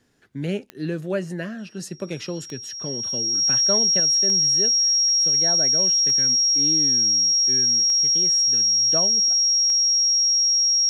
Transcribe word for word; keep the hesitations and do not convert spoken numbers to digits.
Mais le voisinage, là, c'est pas quelque chose que tu contrôles. Par contre, quand tu fais une visite puis que tu regardes à gauche, tu fais comme une crise de dompe.